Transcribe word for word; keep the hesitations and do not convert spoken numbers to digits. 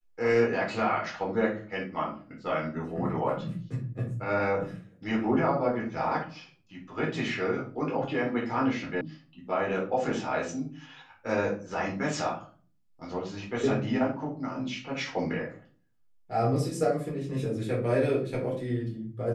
Äh, ja klar, Stromberg kennt man mit seinem Büro dort. Äh, Mir wurde aber gesagt, die britische und auch die amerikanische Version, die beide Office heißen, äh, seien besser. Man sollte sich besser die angucken anstatt Stromberg. Ja, muss ich sagen, finde ich nicht. Also ich habe beide, ich habe auch die, die beiden